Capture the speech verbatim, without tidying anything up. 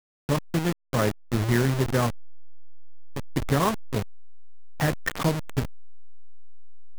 trusting in Christ through hearing the gospel. The gospel had come to